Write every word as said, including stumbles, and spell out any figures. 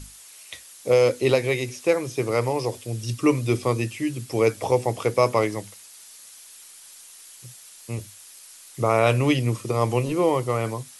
Euh, et l'agrég externe, c'est vraiment genre ton diplôme de fin d'études pour être prof en prépa, par exemple. Mm. Bah, nous, il nous faudrait un bon niveau hein, quand même. Hein.